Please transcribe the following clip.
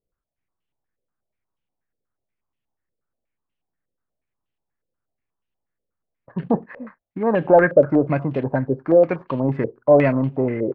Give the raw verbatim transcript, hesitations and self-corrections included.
Y bueno, claro, hay partidos más interesantes que otros, como dices, obviamente